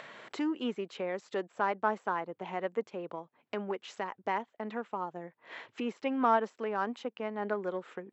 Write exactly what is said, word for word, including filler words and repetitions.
Two easy chairs stood side by side at the head of the table, in which sat Beth and her father, feasting modestly on chicken and a little fruit.